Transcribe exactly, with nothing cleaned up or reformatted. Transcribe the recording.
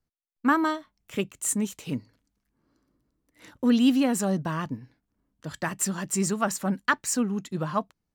Mama kriegt's nicht hin. Olivia soll baden. Doch dazu hat sie sowas von absolut überhaupt